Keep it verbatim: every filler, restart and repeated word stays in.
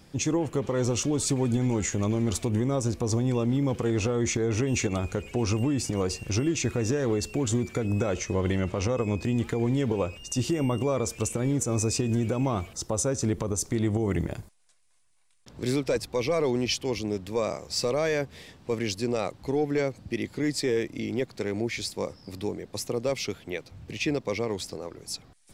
Вечеровка произошло сегодня ночью. На номер сто двенадцать позвонила мимо проезжающая женщина. Как позже выяснилось, жилище хозяева используют как дачу. Во время пожара внутри никого не было. Стихия могла распространиться на соседние дома. Спасатели подоспели вовремя. В результате пожара уничтожены два сарая, повреждена кровля, перекрытие и некоторое имущество в доме. Пострадавших нет. Причина пожара устанавливается.